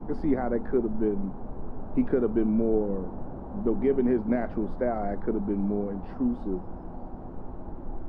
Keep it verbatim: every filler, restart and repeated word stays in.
I can see how that could have been, he could have been more, though given his natural style, it could have been more intrusive